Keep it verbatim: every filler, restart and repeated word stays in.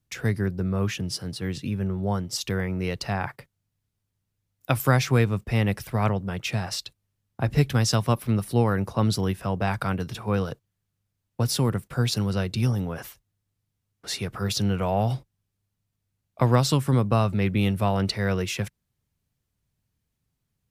triggered the motion sensors even once during the attack. A fresh wave of panic throttled my chest. I picked myself up from the floor and clumsily fell back onto the toilet. What sort of person was I dealing with? Was he a person at all? A rustle from above made me involuntarily shift